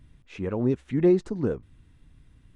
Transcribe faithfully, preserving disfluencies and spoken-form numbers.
She had only a few days to live.